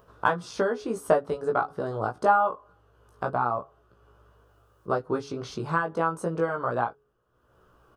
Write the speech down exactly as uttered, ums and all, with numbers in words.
I'm sure she said things about feeling left out, about like wishing she had Down syndrome, or that